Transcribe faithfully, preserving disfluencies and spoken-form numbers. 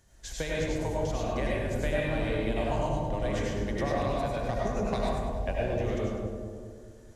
Space will focus on getting the family in a home. Donations will be drawn at the Kapuna Club at Old York.